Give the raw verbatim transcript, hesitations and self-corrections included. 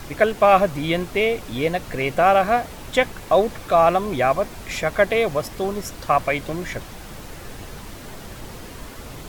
विकल्पाः दीयन्ते येन क्रेतारः चेक् औट् कालं यावत् शकटे वस्तूनि स्थापयितुं शक्